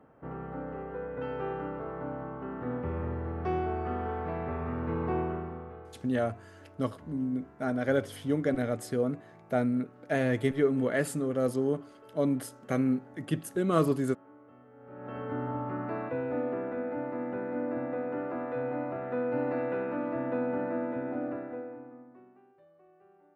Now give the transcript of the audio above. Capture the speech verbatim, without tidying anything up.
Ich bin ja noch in einer relativ jungen Generation, dann äh, gehen wir irgendwo essen oder so und dann gibt es immer so diese